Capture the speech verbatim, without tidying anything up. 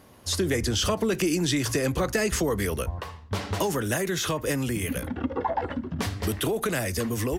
Wetenschappelijke inzichten en praktijkvoorbeelden. Over leiderschap en leren. Betrokkenheid en bevlogenheid.